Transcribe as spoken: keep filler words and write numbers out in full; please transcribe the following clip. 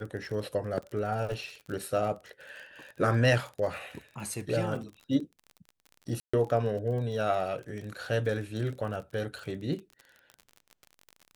quelque chose comme la plage, le sable, la mer, quoi. Ah, c'est Bien, bien. ici, ici au Cameroun, il y a une très belle ville qu'on appelle Kribi.